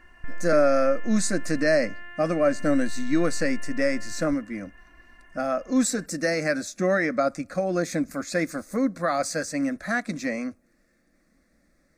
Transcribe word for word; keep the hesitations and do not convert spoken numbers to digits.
Uh, U S A Today, otherwise known as U S A Today to some of you. Uh, U S A Today had a story about the Coalition for Safer Food Processing and Packaging